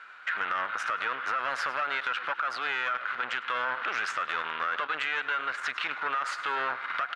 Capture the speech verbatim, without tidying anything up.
Na stadion. Zaawansowanie też pokazuje, jak będzie to duży stadion. To będzie jeden z tych kilkunastu takich